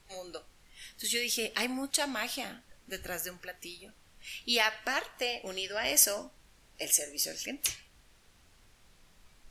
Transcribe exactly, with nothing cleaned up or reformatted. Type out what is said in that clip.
mundo. Entonces yo dije, hay mucha magia detrás de un platillo. Y aparte, unido a eso, el servicio al cliente.